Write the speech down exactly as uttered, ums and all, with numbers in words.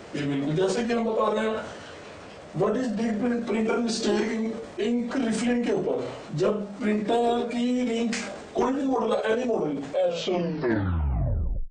ये बिल्कुल जैसे कि हम बता रहे हैं what is big printer mistake ink refilling के ऊपर, जब प्रिंटर की इंक कोई भी मॉडल एनी मॉडल